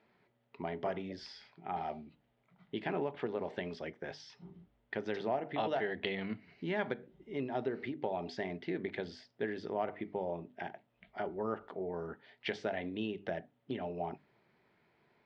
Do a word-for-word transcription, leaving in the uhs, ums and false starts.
my buddies, um, you kind of look for little things like this. Because there's a lot of people Up that... your game. Yeah, but in other people, I'm saying, too, because there's a lot of people at, at work or just that I meet that, you know, want